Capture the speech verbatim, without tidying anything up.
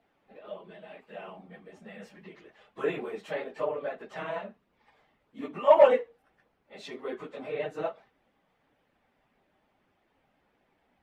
Like, oh man, I, I don't remember his name. That's ridiculous. But anyways, trainer told him at the time, "You're blowing it." And Sugar Ray put them hands up.